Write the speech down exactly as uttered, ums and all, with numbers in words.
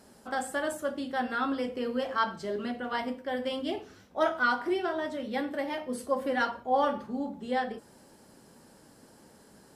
माता सरस्वती का नाम लेते हुए आप जल में प्रवाहित कर देंगे और आखिरी वाला जो यंत्र है उसको फिर आप और धूप दिया